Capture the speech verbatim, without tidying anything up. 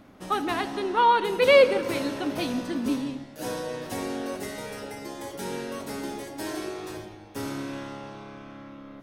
I've met and rod and beleaguered, welcome home to me.